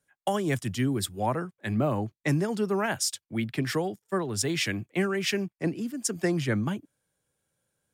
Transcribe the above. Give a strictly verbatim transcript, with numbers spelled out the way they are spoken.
All you have to do is water and mow, and they'll do the rest. Weed control, fertilization, aeration, and even some things you might